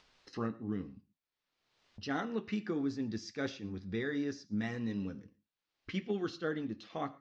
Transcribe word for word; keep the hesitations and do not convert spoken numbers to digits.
front room. John Lepico was in discussion with various men and women. People were starting to talk